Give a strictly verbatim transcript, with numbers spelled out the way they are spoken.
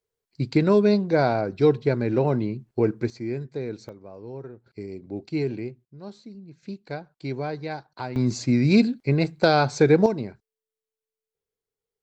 Y que no venga Giorgia Meloni o el presidente de El Salvador, eh, Bukele, no significa que vaya a incidir en esta ceremonia.